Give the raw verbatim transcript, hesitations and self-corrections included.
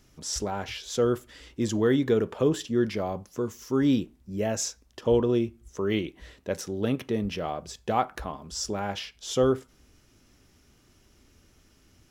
slash surf is where you go to post your job for free. Yes, totally free. That's linkedin jobs dot com slash surf.